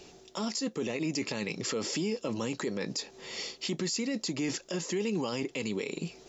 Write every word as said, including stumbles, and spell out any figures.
After politely declining for fear of my equipment, he proceeded to give a thrilling ride anyway.